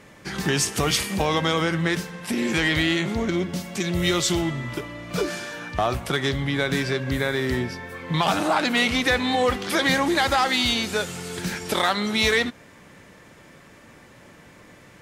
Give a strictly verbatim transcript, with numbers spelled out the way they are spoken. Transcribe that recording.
Questo sfogo me lo permettete che vi fuori tutto il mio sud. Altra che milanese e milanese. Marrate miei chi è morto, mi rovinate la vita. Tranvire